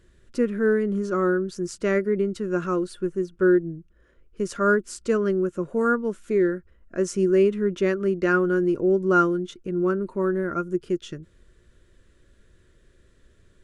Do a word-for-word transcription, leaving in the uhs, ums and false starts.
lifted her in his arms and staggered into the house with his burden, his heart stilling with a horrible fear as he laid her gently down on the old lounge in one corner of the kitchen.